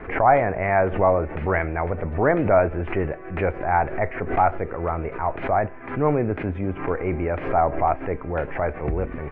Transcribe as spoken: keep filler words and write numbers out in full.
Tri-N as well as the brim. Now what the brim does is just add extra plastic around the outside. Normally this is used for A B S style plastic where it tries to lift and